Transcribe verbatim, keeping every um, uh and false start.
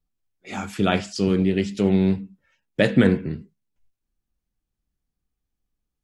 ja, vielleicht so in die Richtung Badminton.